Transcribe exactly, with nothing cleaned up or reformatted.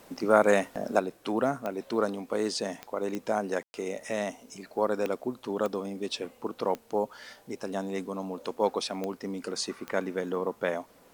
Coltivare la lettura, la lettura in un paese quale l'Italia, che è il cuore della cultura, dove invece purtroppo gli italiani leggono molto poco, siamo ultimi in classifica a livello europeo.